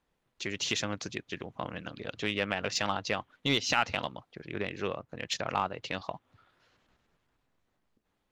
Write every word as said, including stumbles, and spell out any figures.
就是提升了自己的这种方面能力了，就也买了香辣酱，因为夏天了嘛，就是有点热，感觉吃点辣的也挺好。